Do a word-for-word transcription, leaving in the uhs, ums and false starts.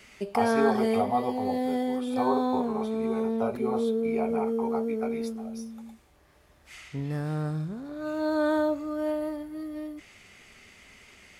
Ha sido reclamado como precursor por los libertarios y anarcocapitalistas.